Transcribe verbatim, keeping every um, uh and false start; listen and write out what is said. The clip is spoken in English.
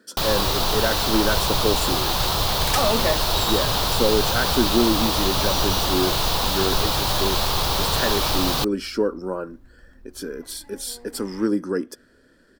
and it, it actually, that's the whole series. Oh, okay. Yeah, so it's actually really easy to jump into if you're interested. It's ten issues, really short run. It's a, it's it's it's a really great.